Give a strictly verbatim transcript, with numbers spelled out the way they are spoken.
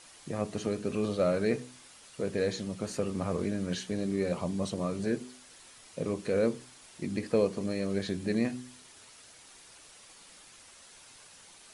يحط شوية الرز عليه، شوية العيش المكسر المحروقين الناشفين اللي بيحمصوا مع الزيت. حلو الكلام. يديك طبق طومية مجاش الدنيا.